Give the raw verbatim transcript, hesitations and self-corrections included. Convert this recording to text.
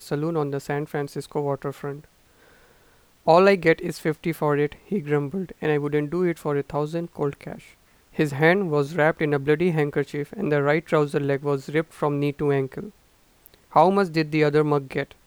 saloon on the San Francisco waterfront. All I get is fifty for it, he grumbled, and I wouldn't do it for a thousand cold cash. His hand was wrapped in a bloody handkerchief and the right trouser leg was ripped from knee to ankle. How much did the other mug get?